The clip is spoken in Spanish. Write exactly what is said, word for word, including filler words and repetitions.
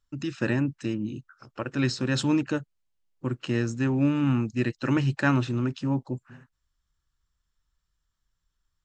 diferente y aparte la historia es única porque es de un director mexicano, si no me equivoco.